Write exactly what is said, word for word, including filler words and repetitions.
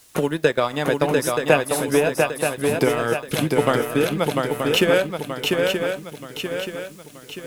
pour lui de gagner, mettons, de gagner d'un prix pour un film que